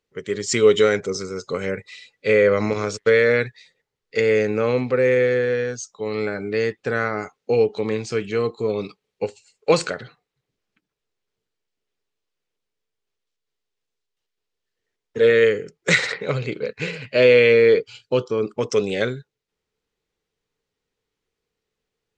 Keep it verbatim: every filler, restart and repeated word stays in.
Repetir, sigo yo entonces a escoger. Eh, vamos a ver eh, nombres con la letra O. Comienzo yo con Of- Oscar. Eh, Oliver. Eh, Oto- Otoniel.